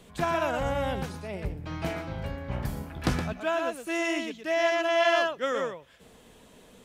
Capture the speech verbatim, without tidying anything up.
Try to understand. I'd rather see you dead, little girl.